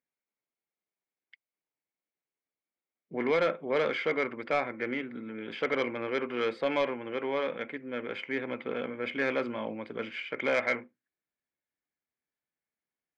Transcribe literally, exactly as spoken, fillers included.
والورق ورق الشجر بتاعها الجميل، الشجرة اللي من غير ثمر من غير ورق أكيد ما بقاش ليها ما تبقى- ما بقاش ليها لازمة أو ما تبقاش شكلها حلو.